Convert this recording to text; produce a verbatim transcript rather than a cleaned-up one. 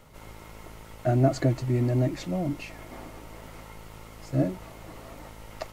and that's going to be in the next launch. So